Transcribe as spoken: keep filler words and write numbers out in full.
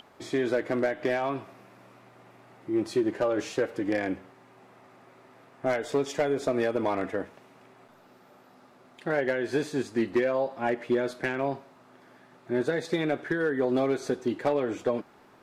As soon as I come back down, you can see the colors shift again. Alright, so let's try this on the other monitor. Alright guys, this is the Dell I P S panel, and as I stand up here you'll notice that the colors don't